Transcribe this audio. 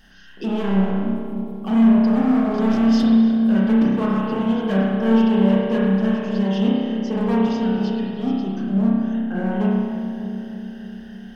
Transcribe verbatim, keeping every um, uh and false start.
Et euh, en même temps, dans nos réflexions euh, de pouvoir accueillir davantage d'élèves, davantage d'usagers, c'est le rôle du service public et pour nous, euh,